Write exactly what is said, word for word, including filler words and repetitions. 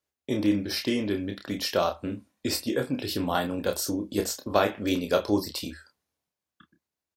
In den bestehenden Mitgliedstaaten ist die öffentliche Meinung dazu jetzt weit weniger positiv.